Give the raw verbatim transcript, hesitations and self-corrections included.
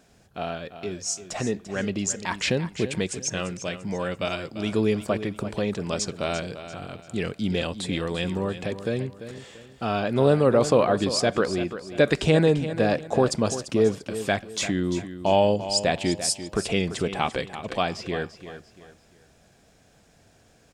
uh, is tenant remedies action, which makes it sound like more of a legally inflected complaint and less of a, uh, you know, email to your landlord type thing. Uh, and the landlord also argues separately that the canon that courts must give effect to all statutes pertaining to a topic applies here.